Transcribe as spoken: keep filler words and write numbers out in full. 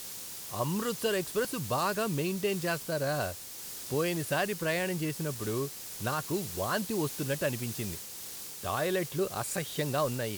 Amritsar express బాగా maintain చేస్తారా? పోయినసారి ప్రయాణం చేసినప్పుడు నాకు వాంతి వస్తున్నట్టు అనిపించింది. టాయిలెట్లు అసహ్యంగా ఉన్నాయి.